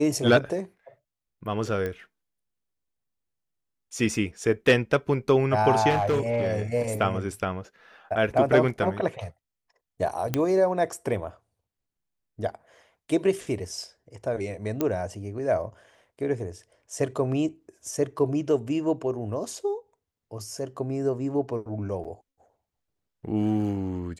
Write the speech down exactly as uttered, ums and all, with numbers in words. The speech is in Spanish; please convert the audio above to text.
¿Qué dice la La- gente? Vamos a ver. Sí, sí, setenta punto uno por Ah, ciento. bien, Eh, bien, estamos, bien. estamos. A ver, tú Estamos, estamos- estamos con pregúntame. la gente. Ya, yo voy a ir a una extrema. Ya. ¿Qué prefieres? Está bien, bien dura, así que cuidado. ¿Qué prefieres? ¿Ser comi- ser comido vivo por un oso o ser comido vivo por un lobo? Uy,